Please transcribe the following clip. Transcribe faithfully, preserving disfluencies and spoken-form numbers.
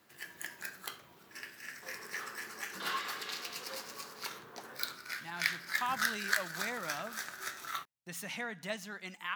Now, as you're probably aware of, the Sahara Desert in